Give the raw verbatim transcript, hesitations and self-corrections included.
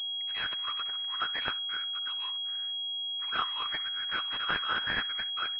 קריית שמונה וצפונה, ניל"ה בדרום, כולם אוהבים את זה, וירושלים עד באמת